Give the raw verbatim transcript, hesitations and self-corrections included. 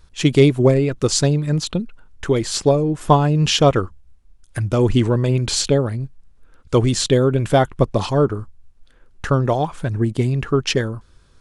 She gave way at the same instant to a slow, fine shudder, and though he remained staring, though he stared in fact but the harder, turned off and regained her chair.